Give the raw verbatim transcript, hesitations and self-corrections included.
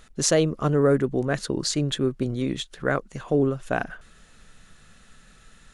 The same unerodible metals seem to have been used throughout the whole affair.